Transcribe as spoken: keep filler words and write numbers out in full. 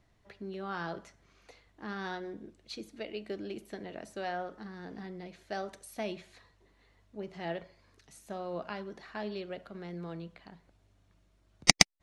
helping you out. Um, she's a very good listener as well, and, and I felt safe with her. So I would highly recommend Monica.